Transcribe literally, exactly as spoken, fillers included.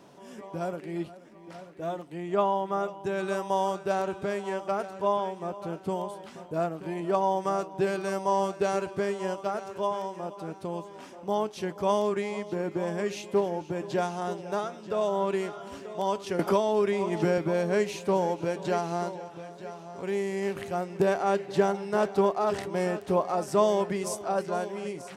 در قی... در قیامت دل ما در پی قد قامت توست، در قیامت دل ما در پی قد قامت توست. ما چه کاری به بهشت و به جهنم داریم، ما چه کاری به بهشت و به جهنم داریم. خنده از جنت و اخم تو عذابیست ازلی.